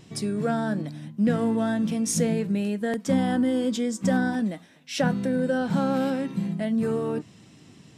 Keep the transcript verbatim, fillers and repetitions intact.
to run. No one can save me, the damage is done. Shot through the heart and you're